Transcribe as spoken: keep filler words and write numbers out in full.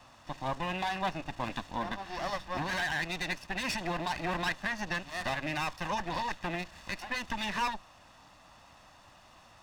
Bear in mind, wasn't the point of order? Well, I, I need an explanation. You're my, you're my president. I mean, after all, you owe it to me. Explain to me how